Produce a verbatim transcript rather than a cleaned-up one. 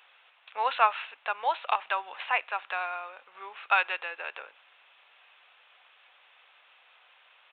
Most of the most of the sides of the roof, uh, the the the, the